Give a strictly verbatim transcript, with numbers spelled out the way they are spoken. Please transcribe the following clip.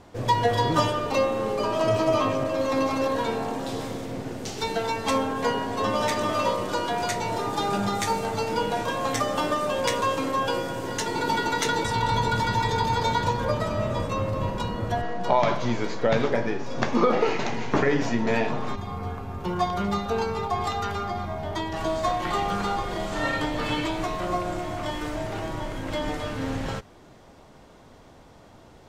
Oh, Jesus Christ, look at this. Crazy, man.